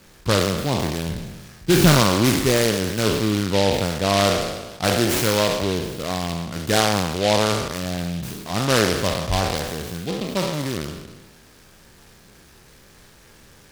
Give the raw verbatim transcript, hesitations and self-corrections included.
press twenty. This time on a weekday, no food involved, thank God. I did show up with um, a gallon of water, and I'm ready to fucking podcast this. What the fuck are you doing?